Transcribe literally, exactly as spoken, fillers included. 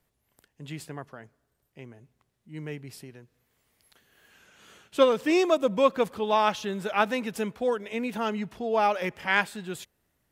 In Jesus' name I pray. Amen. You may be seated. So the theme of the book of Colossians, I think it's important anytime you pull out a passage of